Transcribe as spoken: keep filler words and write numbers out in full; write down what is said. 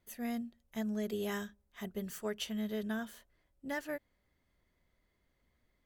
Catherine and Lydia had been fortunate enough never